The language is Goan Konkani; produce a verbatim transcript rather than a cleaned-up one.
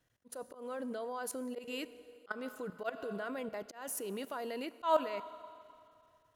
आमचो पंगड नवो आसून लेगीत आमी फुटबॉल टुर्नामेंटाच्या सेमी फायनलींत पावले.